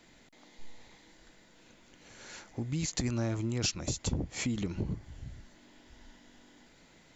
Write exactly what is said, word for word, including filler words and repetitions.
убийственная внешность фильм